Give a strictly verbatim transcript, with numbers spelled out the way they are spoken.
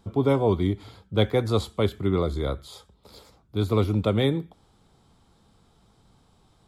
poder gaudir d'aquests espais privilegiats. Des de l'Ajuntament